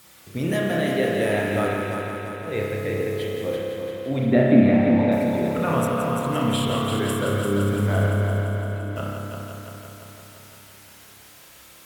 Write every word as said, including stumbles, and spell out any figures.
Mindenben egyet, de nagy érdekeljétek sokszor. Úgy definiálni magát, hogy nem az, az nem is olyan részletben,